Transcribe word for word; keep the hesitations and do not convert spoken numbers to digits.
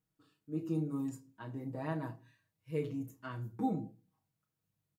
making noise, and then Diana heard it and boom,